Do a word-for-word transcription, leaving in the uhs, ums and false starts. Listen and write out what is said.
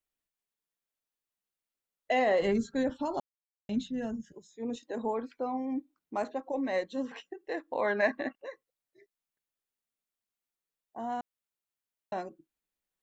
É, é isso que eu ia falar. Gente, as- os filmes de terror estão mais pra comédia do que terror, né? Ah,